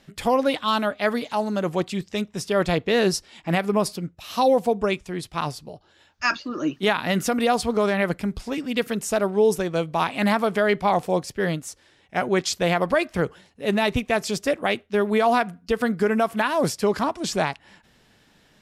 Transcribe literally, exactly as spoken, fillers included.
Totally honor every element of what you think the stereotype is and have the most powerful breakthroughs possible. Absolutely. Yeah. And somebody else will go there and have a completely different set of rules they live by and have a very powerful experience at which they have a breakthrough. And I think that's just it, right? There, we all have different good enough nows to accomplish that.